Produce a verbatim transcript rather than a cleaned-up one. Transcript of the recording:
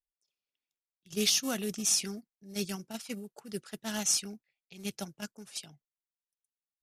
Il échoue à l'audition, n'ayant pas fait beaucoup de préparation et n'étant pas confiant.